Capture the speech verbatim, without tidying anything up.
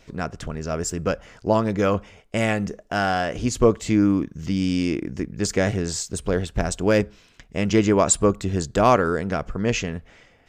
not the twenties, obviously, but long ago. And uh, he spoke to the, the this guy, his this player has passed away, and J J Watt spoke to his daughter and got permission